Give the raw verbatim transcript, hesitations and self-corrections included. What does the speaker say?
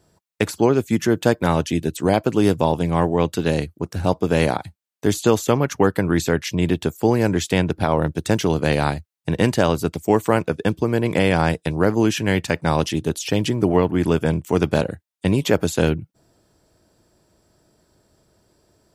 Explore the future of technology that's rapidly evolving our world today with the help of A I. There's still so much work and research needed to fully understand the power and potential of A I, and Intel is at the forefront of implementing A I and revolutionary technology that's changing the world we live in for the better. In each episode,